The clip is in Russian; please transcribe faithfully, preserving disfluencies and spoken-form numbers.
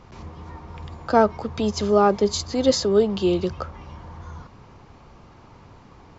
как купить влада четыре свой гелик